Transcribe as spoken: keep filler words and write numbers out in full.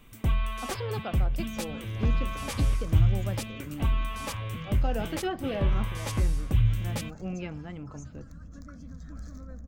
私もだからさ結構 YouTube とか いってんななご 倍速で見ない。わかる。私はそうやりますね。全部何も音源も何もかもそうやって